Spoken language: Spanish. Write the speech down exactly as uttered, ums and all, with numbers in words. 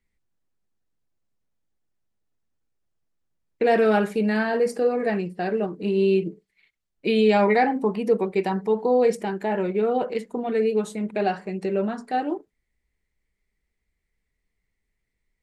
Claro, al final es todo organizarlo y, y ahorrar un poquito, porque tampoco es tan caro. Yo es como le digo siempre a la gente, lo más caro